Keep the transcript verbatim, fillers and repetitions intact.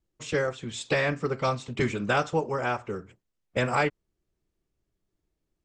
sheriffs who stand for the Constitution. That's what we're after. And I